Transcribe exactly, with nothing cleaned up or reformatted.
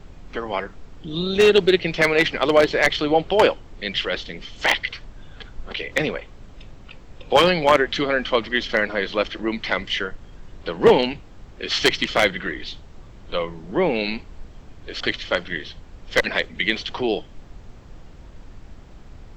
pure water. Little bit of contamination, otherwise it actually won't boil. Interesting fact. Okay, anyway. Boiling water at two hundred twelve degrees Fahrenheit is left at room temperature. The room is sixty-five degrees. The room is sixty-five degrees Fahrenheit and begins to cool.